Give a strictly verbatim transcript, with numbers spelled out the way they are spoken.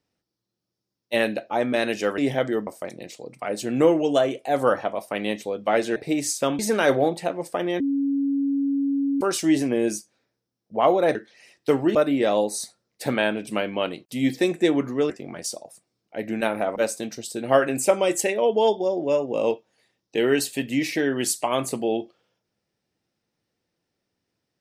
and I manage everything. You have your financial advisor, nor will I ever have a financial advisor. Pay some reason I won't have a financial. First reason is, why would I? The somebody else to manage my money. Do you think they would really think myself? I do not have best interest in heart. And some might say, oh, well, well, well, well, there is fiduciary responsible